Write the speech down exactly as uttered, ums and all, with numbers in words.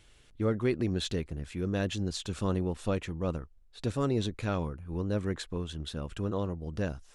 You are greatly mistaken if you imagine that Stefani will fight your brother. Stefani is a coward who will never expose himself to an honorable death.